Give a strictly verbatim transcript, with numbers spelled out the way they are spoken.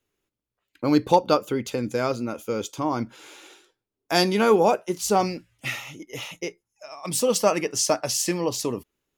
when we popped up through ten thousand that first time. And you know what? It's um, it, I'm sort of starting to get the, a similar sort of